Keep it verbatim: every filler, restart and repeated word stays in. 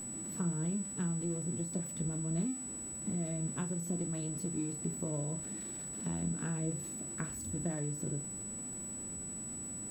fine, and he wasn't just after my money. Um, as I've said in my interviews before, um, I've asked for various other